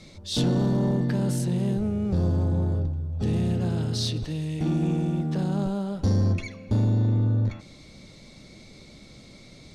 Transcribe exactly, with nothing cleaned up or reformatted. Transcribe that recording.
消火栓を照らしていた